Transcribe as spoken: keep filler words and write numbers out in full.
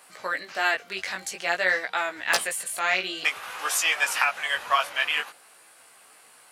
important that we come together um, as a society. We're seeing this happening across many